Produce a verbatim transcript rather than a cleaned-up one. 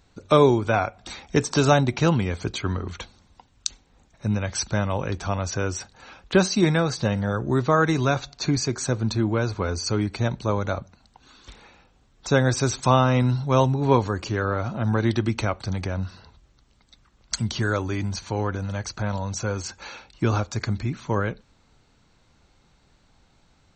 Oh, that. It's designed to kill me if it's removed. In the next panel, Etana says, just so you know, Stanger, we've already left two six seven two Wes Wes, so you can't blow it up. Stanger says, fine. Well, move over, Kira. I'm ready to be captain again. And Kira leans forward in the next panel and says, you'll have to compete for it.